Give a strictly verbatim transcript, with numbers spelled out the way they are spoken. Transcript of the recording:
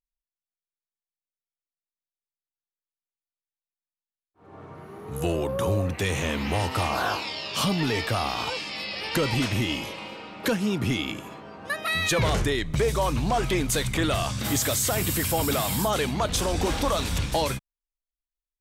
वो ढूंढते हैं मौका हमले का, कभी भी कहीं भी। जवाब दे बेगॉन मल्टी इंसेक्ट किलर। इसका साइंटिफिक फॉर्मूला मारे मच्छरों को तुरंत और